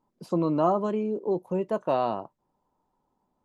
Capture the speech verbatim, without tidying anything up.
その縄張りを越えたか